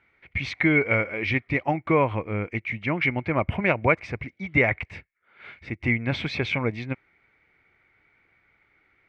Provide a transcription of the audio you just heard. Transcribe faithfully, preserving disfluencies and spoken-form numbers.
puisque euh, j'étais encore euh, étudiant, que j'ai monté ma première boîte qui s'appelait Ideact. C'était une association de la dix-neuvième